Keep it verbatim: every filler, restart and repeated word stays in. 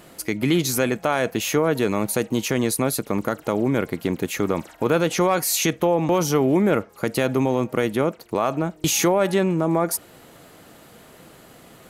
Глич залетает еще один. Он, кстати, ничего не сносит. Он как-то умер каким-то чудом. Вот этот чувак с щитом тоже умер. Хотя я думал, он пройдет. Ладно. Еще один на макс.